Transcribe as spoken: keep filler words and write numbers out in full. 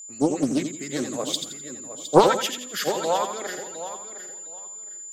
Много не переносит. Очень уж много